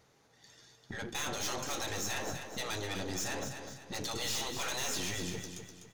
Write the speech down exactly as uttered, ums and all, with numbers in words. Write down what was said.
Le père de Jean-Claude Amezen, Emanuel Amezen, est d'origine polonaise juive.